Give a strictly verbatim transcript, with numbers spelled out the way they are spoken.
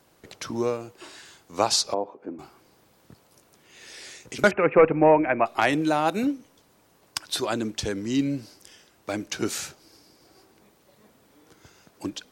Lektur, was auch immer. Ich möchte euch heute Morgen einmal einladen zu einem Termin beim TÜV. Und